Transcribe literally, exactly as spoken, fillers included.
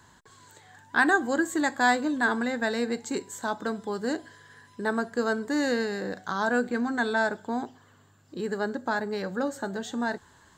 ஆனால் ஒரு சில காய்கள் நாமளே விளைய வச்சு சாப்பிடும் போது நமக்கு வந்து ஆரோக்கியமும் நல்லா இருக்கும். இது வந்து பாருங்கள் எவ்வளோ சந்தோஷமாக இருக்கு.